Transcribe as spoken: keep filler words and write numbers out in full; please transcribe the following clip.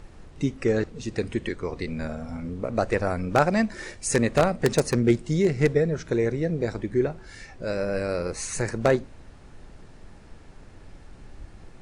Tik egiten tutuk ordin uh, bateran barnen, zen eta pentsatzen baitie heben Euskal Herrian behar dugula uh, zerbait